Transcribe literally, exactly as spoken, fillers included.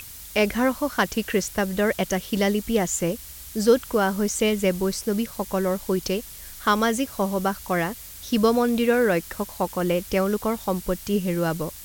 এঘাৰশ ষাঠি খ্ৰীষ্টাব্দৰ এটা শিলালিপি আছে য'ত কোৱা হৈছে যে বৈষ্ণৱীসকলৰ সৈতে সামাজিক সহবাস কৰা শিৱ মন্দিৰৰ ৰক্ষকসকলে তেওঁলোকৰ সম্পত্তি হেৰুৱাব।